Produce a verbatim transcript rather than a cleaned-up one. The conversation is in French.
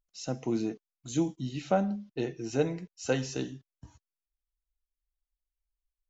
s'imposaient Xu Yifan et Zheng Saisai.